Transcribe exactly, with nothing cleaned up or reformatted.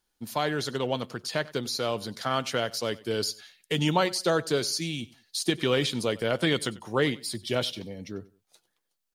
And fighters are going to want to protect themselves in contracts like this. And you might start to see stipulations like that. I think it's a great suggestion, Andrew.